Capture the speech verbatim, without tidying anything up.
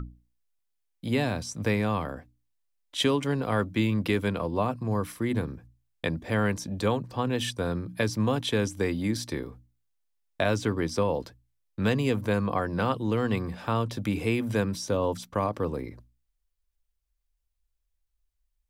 Yes, they are. Children are being given a lot more freedom, and parents don't punish them as much as they used to. As a result, many of them are not learning how to behave themselves properly.